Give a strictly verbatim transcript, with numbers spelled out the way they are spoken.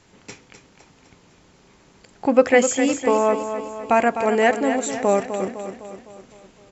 Кубок России по парапланерному спорту.